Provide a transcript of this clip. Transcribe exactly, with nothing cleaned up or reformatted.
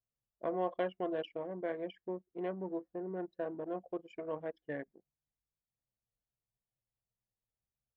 اما آخرش مادر شوهرم برگشت گفت اینم با گفتن من تنبلم خودشو راحت کرده.